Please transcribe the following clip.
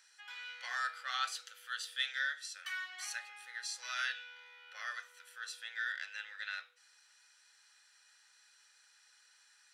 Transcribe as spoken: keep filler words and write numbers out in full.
bar across with the first finger, so second finger slide, bar with the first finger, and then we're gonna